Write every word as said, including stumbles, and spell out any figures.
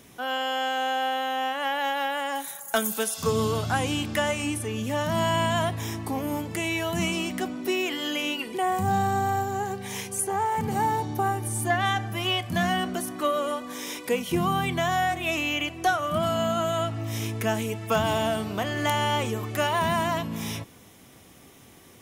Ang Pasko ay kay saya kung kayo'y kapiling lang. Sana pagsapit ng Pasko kayo'y naririto. Kahit pa malayo ka,